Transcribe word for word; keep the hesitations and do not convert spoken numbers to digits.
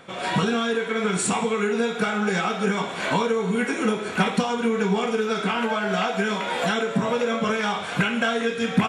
പതിനായിരക്കണക്കിന് സഭകൾ എഴുന്നേൽക്കാനുള്ള ആഗ്രഹം, ഓരോ വീടുകളും കർത്താവിലൂടെ വേർതിരിഞ്ഞ് കാണുവാനുള്ള ആഗ്രഹം. ഞാൻ ഒരു പ്രവചനം പറയാം. രണ്ടായിരത്തി